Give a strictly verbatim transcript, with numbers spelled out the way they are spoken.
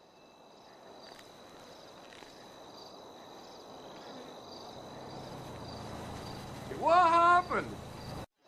What happened?